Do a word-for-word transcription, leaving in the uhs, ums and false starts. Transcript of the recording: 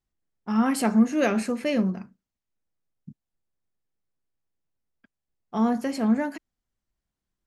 啊，小红书也要收费用的。哦，在小红书上看。